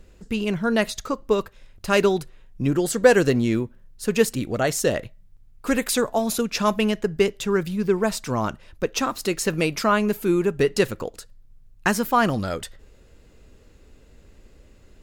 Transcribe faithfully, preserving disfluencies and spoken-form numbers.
be in her next cookbook titled Noodles Are Better Than You, So Just Eat What I Say. Critics are also chomping at the bit to review the restaurant, but Chopsticks have made trying the food a bit difficult. As a final note,